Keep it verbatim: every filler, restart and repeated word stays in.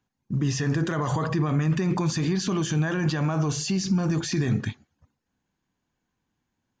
Vicente trabajó activamente en conseguir solucionar el llamado Cisma de Occidente.